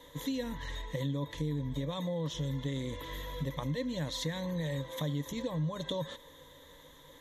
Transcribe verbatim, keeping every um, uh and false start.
En lo que llevamos de, de pandemia se han eh, fallecido, han muerto